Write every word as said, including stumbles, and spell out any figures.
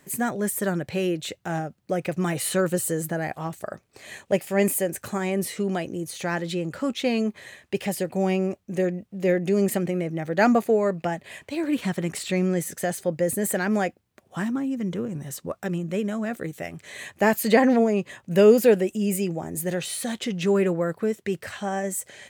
It's not listed on a page uh, like of my services that I offer. Like, for instance, clients who might need strategy and coaching because they're going, they're they're doing something they've never done before, but they already have an extremely successful business. And I'm like, why am I even doing this? I mean, they know everything. That's generally, those are the easy ones that are such a joy to work with because